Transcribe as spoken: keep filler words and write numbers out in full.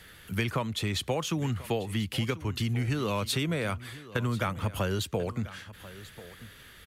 Velkommen til Sportsugen, hvor vi kigger på de nyheder og temaer, der nu engang har præget sporten.